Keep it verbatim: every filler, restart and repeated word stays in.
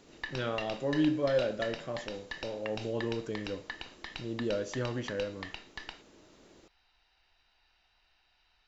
ya I'll probably buy like die cast or or or model things lor maybe ah see how rich I am ah